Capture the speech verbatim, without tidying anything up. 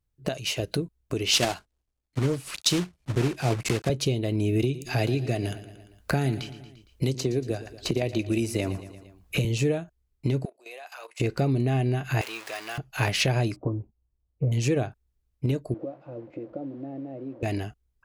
ishatu buri shaaha. N'obufuki buri aha bicweka kyenda n'ibiri ahari igana kandi n'ekibiga kiri aha digurizi emwe. Enjura n'ekugwera aha bicweka munaana ahari igana aha shaaha ikumi. Enjura n'ekugwa aha bicweka munaana ahari igana